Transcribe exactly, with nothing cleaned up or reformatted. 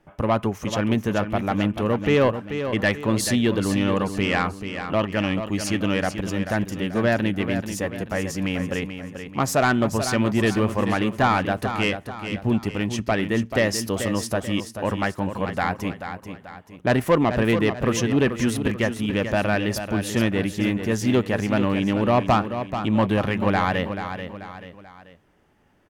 approvato ufficialmente dal Parlamento europeo e dal Consiglio dell'Unione Europea, l'organo in cui siedono i rappresentanti dei governi dei ventisette Paesi membri. Ma saranno, possiamo dire, due formalità, dato che i punti principali del testo sono stati ormai concordati. La riforma prevede procedure più sbrigative per l'espulsione dei richiedenti asilo che arrivano in Europa in modo irregolare.